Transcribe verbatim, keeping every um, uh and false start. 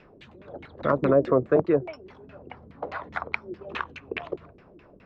That's a nice one, thank you.